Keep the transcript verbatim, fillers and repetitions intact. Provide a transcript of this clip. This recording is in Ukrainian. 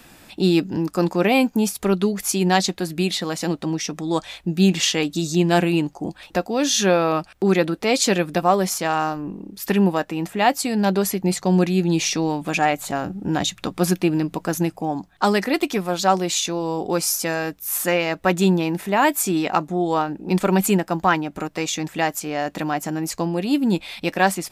І конкурентність продукції начебто збільшилася, ну тому що було більше її на ринку. Також уряду Тетчер вдавалося стримувати інфляцію на досить низькому рівні, що вважається начебто позитивним показником. Але критики вважали, що ось це падіння інфляції або інформаційна кампанія про те, що інфляція тримається на низькому рівні, якраз і